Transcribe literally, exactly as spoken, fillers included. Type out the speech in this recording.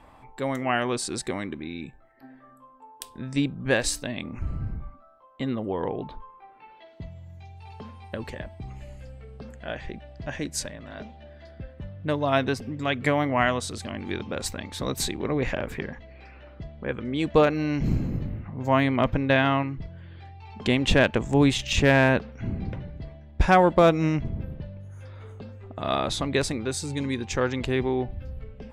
going wireless is going to be the best thing in the world. No cap. I hate I hate saying that. No lie, this like going wireless is going to be the best thing. So let's see, what do we have here? We have a mute button, volume up and down, game chat to voice chat, power button. Uh, so I'm guessing this is going to be the charging cable.